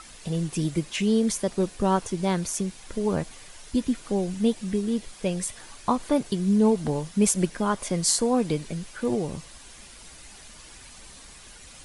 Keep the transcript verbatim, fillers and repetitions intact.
And indeed the dreams that were brought to them seemed poor, pitiful, make-believe things, often ignoble, misbegotten, sordid, and cruel.